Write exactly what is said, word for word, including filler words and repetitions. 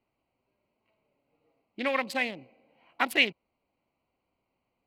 You know what I'm saying? I'm saying